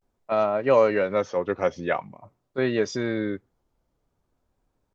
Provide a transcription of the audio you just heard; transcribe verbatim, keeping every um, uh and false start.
呃幼儿园的时候就开始养嘛，所以也是